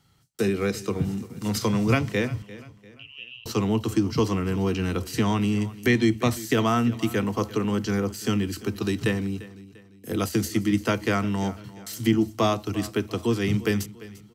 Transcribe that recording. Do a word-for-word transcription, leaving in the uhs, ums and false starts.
per il resto non, non sono un granché. Sono molto fiducioso nelle nuove generazioni, vedo i passi avanti che hanno fatto le nuove generazioni rispetto dei temi e la sensibilità che hanno sviluppato rispetto a cose impensabili